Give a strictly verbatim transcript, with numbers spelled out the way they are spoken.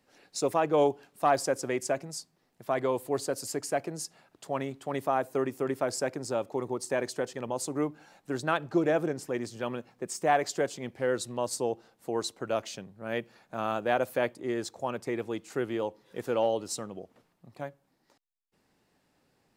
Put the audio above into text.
So if I go five sets of eight seconds, if I go four sets of six seconds, twenty, twenty-five, thirty, thirty-five seconds of quote-unquote static stretching in a muscle group, there's not good evidence, ladies and gentlemen, that static stretching impairs muscle force production, right? Uh, that effect is quantitatively trivial, if at all discernible, okay?